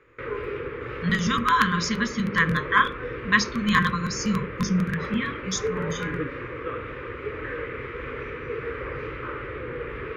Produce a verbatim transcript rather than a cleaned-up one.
De jove, a la seva ciutat natal, va estudiar navegació, cosmografia i astrologia.